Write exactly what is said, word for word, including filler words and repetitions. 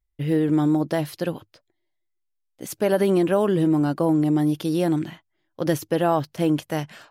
hur man mådde efteråt. Det spelade ingen roll hur många gånger man gick igenom det och desperat tänkte